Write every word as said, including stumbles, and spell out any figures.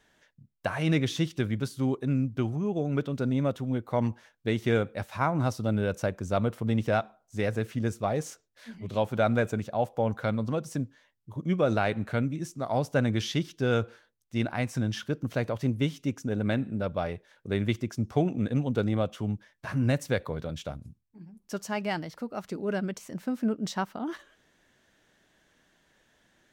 deine Geschichte. Wie bist du in Berührung mit Unternehmertum gekommen? Welche Erfahrungen hast du dann in der Zeit gesammelt, von denen ich ja sehr, sehr vieles weiß, worauf wir dann letztendlich aufbauen können und so mal ein bisschen überleiten können? Wie ist denn aus deiner Geschichte, den einzelnen Schritten, vielleicht auch den wichtigsten Elementen dabei oder den wichtigsten Punkten im Unternehmertum dann Netzwerk Gold entstanden? Total gerne. Ich gucke auf die Uhr, damit ich es in fünf Minuten schaffe.